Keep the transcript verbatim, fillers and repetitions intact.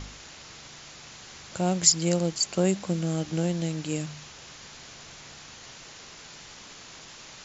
как сделать стойку на одной ноге